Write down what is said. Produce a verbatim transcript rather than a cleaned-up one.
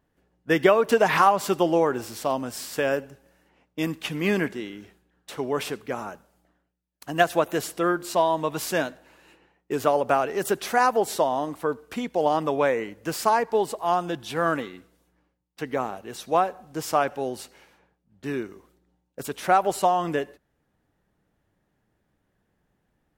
They go to the house of the Lord, as the psalmist said, in community to worship God. And that's what this third psalm of ascent is all about. It's a travel song for people on the way, disciples on the journey to God. It's what disciples do. It's a travel song that